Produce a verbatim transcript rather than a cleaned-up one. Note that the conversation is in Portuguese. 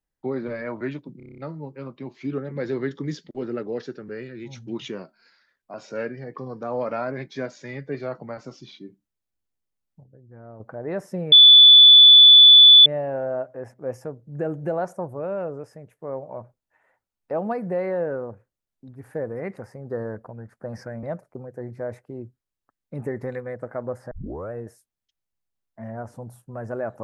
Pois é, eu vejo, com- não, eu não tenho filho, né? Mas eu vejo com minha esposa, ela gosta também, a gente Uhum. curte a, a série, aí quando dá o horário, a gente já senta e já começa a assistir. Legal, cara. E assim, essa essa The The Last of Us, assim, tipo, é uma é uma ideia diferente, assim, de, quando a gente pensa em dentro, porque muita gente acha que entretenimento acaba sendo mais, é, assuntos mais aleatórios.